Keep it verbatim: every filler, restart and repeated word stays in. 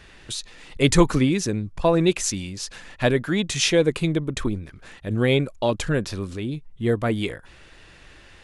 Eteocles and Polynices had agreed to share the kingdom between them and reigned alternatively year by year.